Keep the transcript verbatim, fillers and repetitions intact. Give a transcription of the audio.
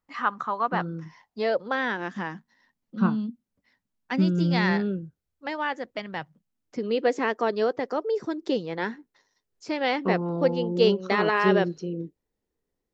ทำเขาก็แบบอืมเยอะมากอะค่ะอืค่ะมอันอืที่จริงอะมไม่ว่าจะเป็นแบบถึงมีประชากรเยอะแต่ก็มีคนเก่งอยู่นะใช่ไหมอ๋อแบบคนเก่งๆดาค่ะราจริงแบบจริง